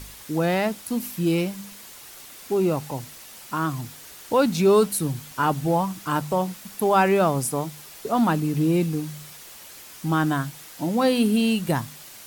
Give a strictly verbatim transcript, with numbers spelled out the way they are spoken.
wee tụfie ụyọkọ ahụ. O ji otu abụọ atọ tụgharịa ọzọ, ọ maliri elu mana o nweghị ihe ị ga